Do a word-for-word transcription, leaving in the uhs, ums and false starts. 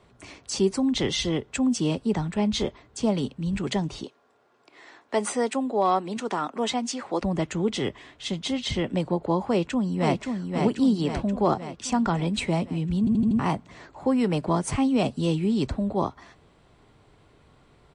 其宗旨是终结一党专制，建立民主政体。本次中国民主党洛杉矶活动的主旨是支持美国国会众议院无异议通过香港人权与民主案，呼吁美国参院也予以通过。